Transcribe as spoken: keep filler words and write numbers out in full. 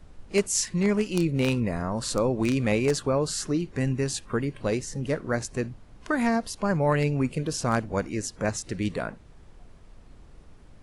It's nearly evening now, so we may as well sleep in this pretty place and get rested. Perhaps by morning we can decide what is best to be done.